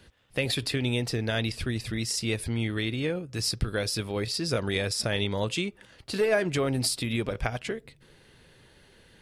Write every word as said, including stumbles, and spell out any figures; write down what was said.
Thanks for tuning in to ninety-three point three C F M U Radio. This is Progressive Voices. I'm Riaz Saini Malji. Today I'm joined in studio by Patrick.